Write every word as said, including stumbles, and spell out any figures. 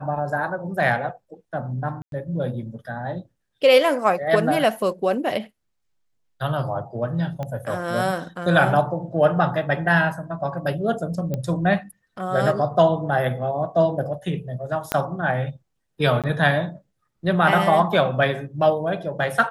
mà giá nó cũng rẻ lắm, cũng tầm năm đến mười nghìn một cái. Cái đấy là gỏi Thế em cuốn hay là là phở cuốn vậy? nó là gỏi cuốn nha, không phải phở cuốn. À, Tức là à, nó cũng cuốn bằng cái bánh đa, xong nó có cái bánh ướt giống trong miền Trung đấy. Rồi à, nó có tôm này, có tôm này, có thịt này, có rau sống này, kiểu như thế. Nhưng mà nó có à, kiểu bày bầu ấy, kiểu bày sắc